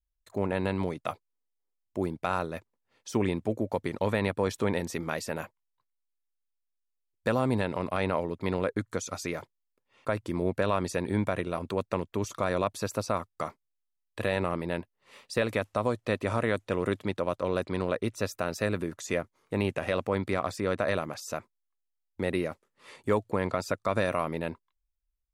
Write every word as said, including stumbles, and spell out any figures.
Kun ennen muita. Puin päälle, suljin pukukopin oven ja poistuin ensimmäisenä. Pelaaminen on aina ollut minulle ykkösasia. Kaikki muu pelaamisen ympärillä on tuottanut tuskaa jo lapsesta saakka. Treenaaminen, selkeät tavoitteet ja harjoittelurytmit ovat olleet minulle itsestäänselvyyksiä ja niitä helpoimpia asioita elämässä. Media, joukkueen kanssa kaveraaminen.